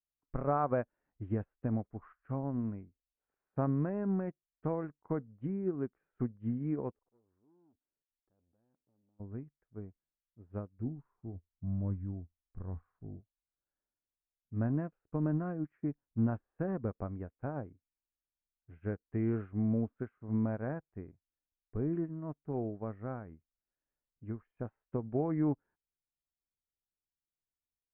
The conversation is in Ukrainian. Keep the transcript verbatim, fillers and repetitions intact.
Prawe jestem opuszczony, samemi tylko діли к судді отхожу, тебе у молитви за душу мою прошу. Мене вспоминаючи на себе пам'ятай, же ти ж мусиш вмерети, пильно то уважай, южся з тобою